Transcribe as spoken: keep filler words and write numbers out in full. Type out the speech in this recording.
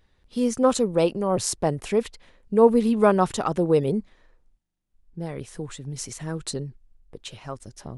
He is not a rake nor a spendthrift, nor will he run off to other women. Mary thought of Missus Houghton, but she held her tongue.